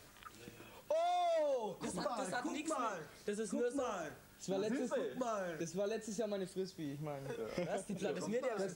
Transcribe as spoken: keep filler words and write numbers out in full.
Oh! Das guck hat, das mal, hat nichts mal. Das ist guck nur so. Mal. Das war, letztes, guck mal. Das war letztes Jahr meine Frisbee, ich meine. Was? Die Platte ist mir der.